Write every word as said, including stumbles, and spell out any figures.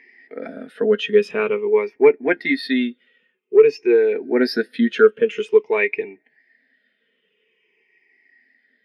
uh, for what you guys had of it was. What what do you see? What is the what does the future of Pinterest look like? And